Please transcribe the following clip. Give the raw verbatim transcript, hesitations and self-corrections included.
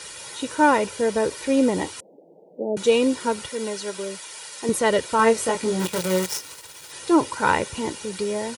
She cried for about three minutes, while Jane hugged her miserably and said at five-second intervals, "Don't cry, Panther dear.